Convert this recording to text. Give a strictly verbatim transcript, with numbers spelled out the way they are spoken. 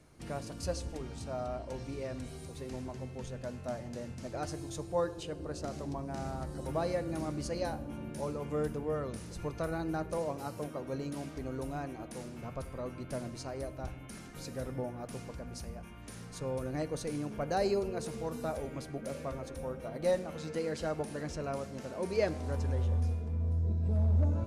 Ka-successful sa O B M o sa imong makompose na kanta, and then nag-asa kong support syempre sa atong mga kababayan nga mga Bisaya all over the world. Suportahan nato ang atong kaugalingong pinulungan, atong dapat proud kita nga Bisaya ta sa garbo ang atong pagka-Bisaya. So nangay ko sa inyong padayon nga suporta o mas bugat pa nga suporta. Again, ako si J R Shabok, daghang salamat niyo. O B M, congratulations.